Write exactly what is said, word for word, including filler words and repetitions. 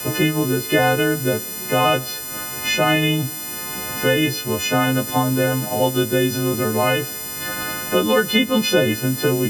The people just gathered that God's shining face will shine upon them all the days of their life. But Lord, keep them safe until we